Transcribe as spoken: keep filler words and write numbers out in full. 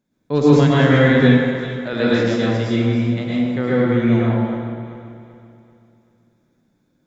Osman American Alexia Anchor